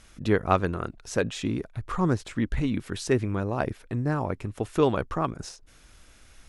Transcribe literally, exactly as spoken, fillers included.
"Dear Avenant," said she, "I promised to repay you for saving my life, and now I can fulfill my promise."